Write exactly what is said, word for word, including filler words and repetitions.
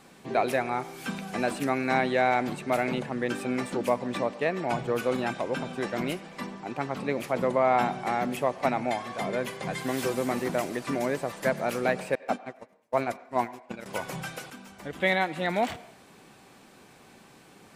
Daldanga nasimangna ya Semarangni convention soba ko misotken mo jordol yang pabo khatil kangni antang khatili ong phadoba misot phana mo da nasimang jordol mandi ta ong gitmo le subscribe aru like share apna ko wal na wang channel ko repengna singamo